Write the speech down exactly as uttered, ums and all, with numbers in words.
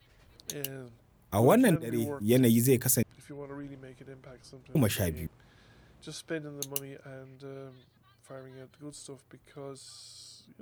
A wannan dare yanayi zai kasance kuma sha biyu.